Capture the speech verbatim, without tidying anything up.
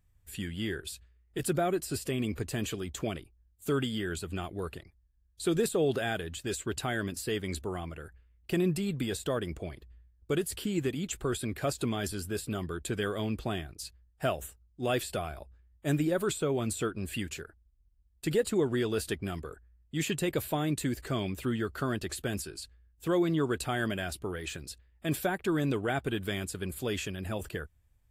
few years. It's about it sustaining potentially twenty, thirty years of not working. So this old adage, this retirement savings barometer, can indeed be a starting point, but it's key that each person customizes this number to their own plans, health, lifestyle, and the ever-so-uncertain future. To get to a realistic number, you should take a fine-tooth comb through your current expenses, throw in your retirement aspirations, and factor in the rapid advance of inflation and healthcare.